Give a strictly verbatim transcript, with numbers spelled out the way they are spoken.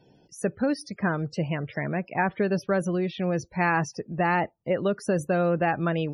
supposed to come to Hamtramck after this resolution was passed, that it looks as though that money